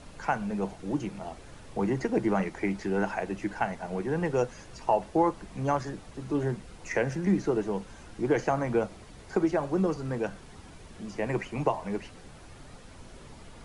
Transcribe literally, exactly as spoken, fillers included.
看那个湖景啊。我觉得这个地方也可以值得孩子去看一看。我觉得那个草坡，你要是都是全是绿色的时候，有点像那个，特别像 Windows 那个以前那个屏保那个屏。